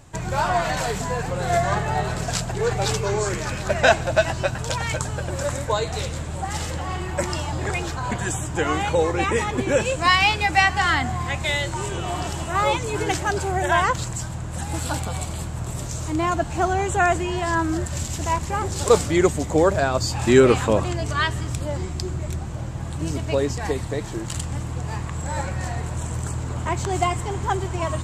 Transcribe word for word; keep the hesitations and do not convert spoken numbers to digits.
Just stone cold it. Ryan, you're back on. Hi, kids. Ryan, you're gonna come to her left. And now the pillars are the um the backdrop. What a beautiful courthouse. Beautiful. I'm putting the glasses here. This is a place to take pictures. Actually, that's gonna come to the other side.